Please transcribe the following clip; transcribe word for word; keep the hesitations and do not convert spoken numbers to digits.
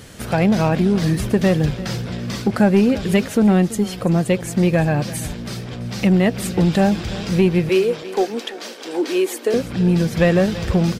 Freien Radio Höchste Welle, U K W sechsundneunzig Komma sechs Megahertz. Im Netz unter w w w punkt wueste Bindestrich welle punkt